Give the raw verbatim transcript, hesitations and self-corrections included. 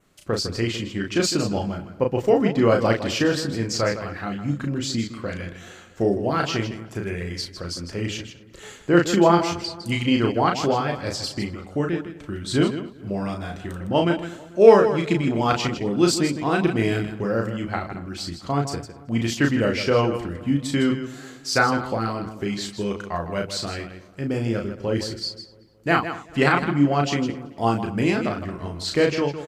presentation here just in a moment. But before we do, I'd like to share some insight on how you can receive credit for watching today's presentation. There are two options. You can either watch live as it's being recorded through Zoom, more on that here in a moment, or you can be watching or listening on demand wherever you happen to receive content. We distribute our show through YouTube, SoundCloud, Facebook, our website, and many other places. Now, if you happen to be watching on demand on your own schedule,